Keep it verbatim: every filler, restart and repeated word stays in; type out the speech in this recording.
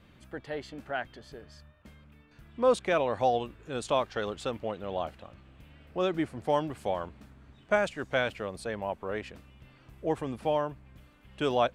transportation practices. Most cattle are hauled in a stock trailer at some point in their lifetime, whether it be from farm to farm, pasture to pasture on the same operation, or from the farm to a